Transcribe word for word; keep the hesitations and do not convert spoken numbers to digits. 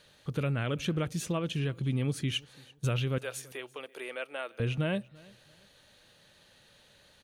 teda najlepšie v Bratislave, čiže akoby nemusíš zažívať asi tie úplne priemerné a bežné.